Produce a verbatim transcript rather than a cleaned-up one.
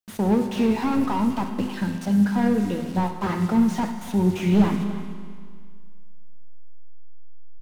府駐香港特別行政區聯絡辦公室副主任。